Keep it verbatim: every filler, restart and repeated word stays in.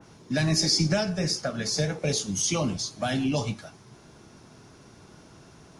La necesidad de establecer presunciones va en lógica.